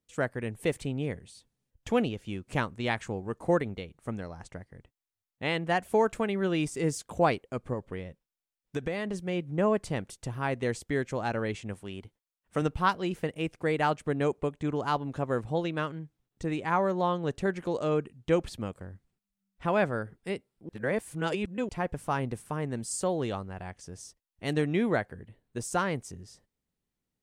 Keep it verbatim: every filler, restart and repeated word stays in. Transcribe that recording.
record in fifteen years. twenty if you count the actual recording date from their last record. And that four twenty release is quite appropriate. The band has made no attempt to hide their spiritual adoration of weed. From the pot leaf and eighth grade algebra notebook doodle album cover of Holy Mountain to the hour-long liturgical ode Dope Smoker. However, it would typify and define them solely on that axis, and their new record, The Sciences,